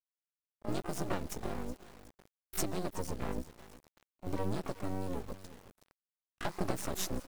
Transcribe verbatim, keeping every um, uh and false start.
Не позовем тебя, тебе я позовем. Брюнеток он не любит. А худосочных